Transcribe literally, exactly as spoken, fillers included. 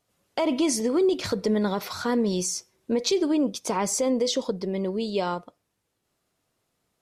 Argaz d win i ixeddmen ɣef uxxam-is, mačči d win yettɛassan d acu xeddmen wiyaḍ.